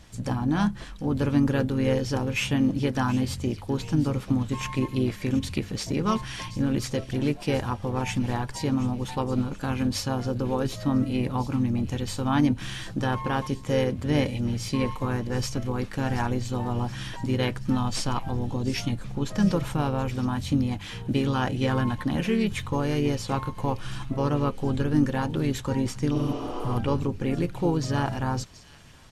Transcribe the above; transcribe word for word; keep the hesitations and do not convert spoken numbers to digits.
dana. U Drvengradu je završen jedanaesti Kustendorf muzički i filmski festival. Imali ste prilike, a po vašim reakcijama mogu slobodno kažem sa zadovoljstvom i ogromnim interesovanjem, da pratite dve emisije koje je dvesta dva realizovala direktno sa ovogodišnjeg Kustendorfa. Vaš domaćin je bila Jelena Knežević, koja je svakako boravak u Drvengradu iskoristila dobru priliku za razvoj